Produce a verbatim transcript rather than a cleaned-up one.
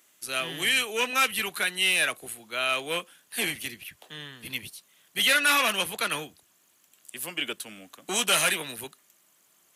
uwo mwabyirukanye arakuvuga wo ntibibwira ibyo bini biki bigera naho abantu bavukana ahubwo ivumbi rigatumuka udahari bamuvuga